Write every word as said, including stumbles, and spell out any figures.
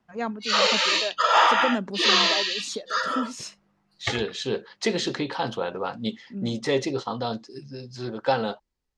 要么就是他觉得这根本不是应该人写的东西。是是，这个是可以看出来的吧？你你在这个行当这这个干了